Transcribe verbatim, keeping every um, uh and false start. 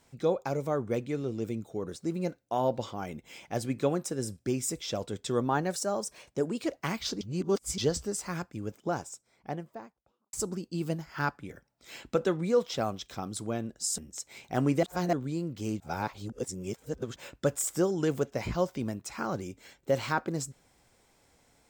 go out of our regular living quarters, leaving it all behind as we go into this basic shelter to remind ourselves that we could actually be just as happy with less, and in fact, possibly even happier. But the real challenge comes when sins, and we then find that re-engage, but still live with the healthy mentality that happiness